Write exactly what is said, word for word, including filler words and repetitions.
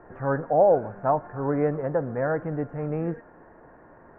Turn all South Korean and American detainees